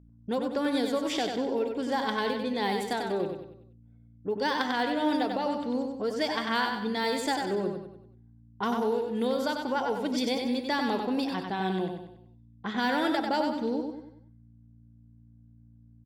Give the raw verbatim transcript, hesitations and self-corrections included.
n'obutonyezo bushatu orikuza ahari binayisa road. Ruga ahari roundabout oze aha binayisa road. Aho noza kuba ovugire mita makumi atano. Aha roundabout